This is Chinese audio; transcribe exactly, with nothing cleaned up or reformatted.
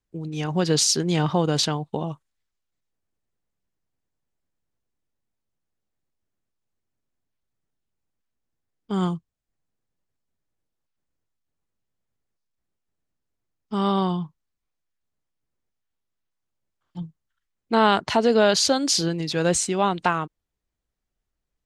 五年或者十年后的生活。嗯。哦。嗯，那他这个升职，你觉得希望大吗？